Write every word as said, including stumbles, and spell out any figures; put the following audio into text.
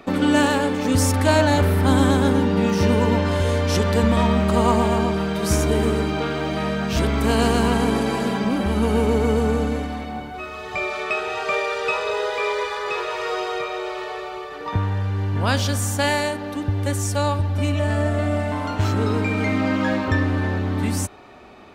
Jusqu'à la fin du jour, je t'aime encore, tu sais, je t'aime. Moi je sais tous tes sortilèges.